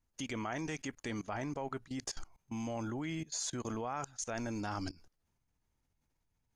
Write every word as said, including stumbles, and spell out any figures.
Die Gemeinde gibt dem Weinbaugebiet Montlouis-sur-Loire seinen Namen.